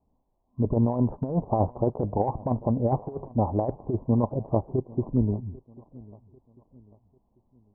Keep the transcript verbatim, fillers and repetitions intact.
Mit der neuen Schnellfahrstrecke braucht man von Erfurt nach Leipzig nur noch etwa vierzig Minuten.